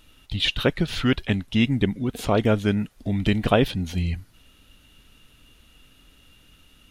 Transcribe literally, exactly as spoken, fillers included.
Die Strecke führt entgegen dem Uhrzeigersinn um den Greifensee.